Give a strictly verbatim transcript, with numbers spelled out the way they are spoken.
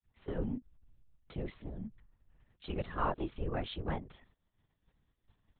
Soon, too soon, she could hardly see where she went.